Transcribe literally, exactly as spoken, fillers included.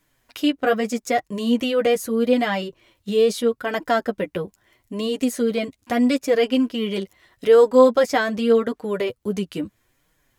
ഖി പ്രവചിച്ച നീതിയുടെ സൂര്യനായി യേശു കണക്കാക്കപ്പെട്ടു. നീതിസൂര്യൻ തന്റെ ചിറകിൻ കീഴിൽ രോഗോപശാന്തിയോടു കൂടെ ഉദിക്കും.